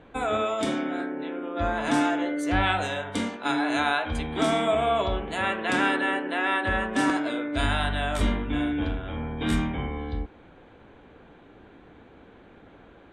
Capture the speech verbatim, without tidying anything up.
I knew I had a talent, I had to go. Na na na na na na, Havana, na na.